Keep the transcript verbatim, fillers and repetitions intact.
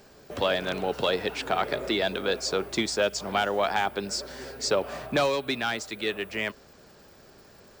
Play, and then we'll play Hitchcock at the end of it. So two sets, no matter what happens. So no, it'll be nice to get a jam.